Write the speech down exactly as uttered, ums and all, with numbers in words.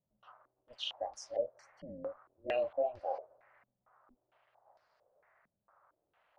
which translates to no handle.